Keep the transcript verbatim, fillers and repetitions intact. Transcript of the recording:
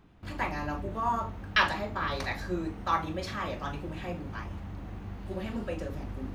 ถ้าแต่งงานแล้วกูก็อาจจะให้ไปแต่คือตอนนี้ไม่ใช่อ่ะตอนนี้กูไม่ให้มึงไปกูไม่ให้มึงไปเจอแฟนกู